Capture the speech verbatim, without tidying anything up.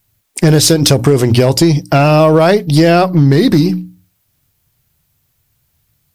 Innocent until proven guilty. All right. Yeah, maybe.